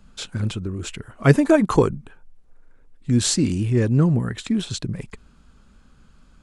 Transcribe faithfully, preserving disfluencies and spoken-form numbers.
answered the rooster. I think I could. You see, he had no more excuses to make.